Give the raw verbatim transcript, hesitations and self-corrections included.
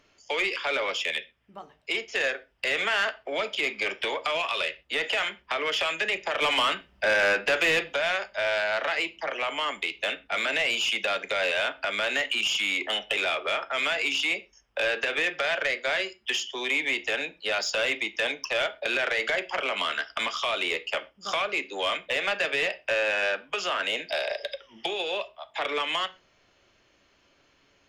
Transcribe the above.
خوي هەڵەوەشێنێت. ئیتر ئێمە وەکێک گرتو ئەوە ئەڵێ یەکەم هەڵوەشاندنی پەرلەمان دەبێت بە ڕای پەرلەمان بیتن، ئەمەنە ئیشی دادگایە، ئەمەنە ئیشی ئەنقیلابە، ئەمە ئیشی دەبێت بە ڕێگای دستوری بیتن، یاسایی بیتن کە لە ڕێگای پەرلەمانە. ئەمە خاڵی یەکەم. خاڵی دووەم ئێمە دەبێت بزانین بۆ پەرلەمان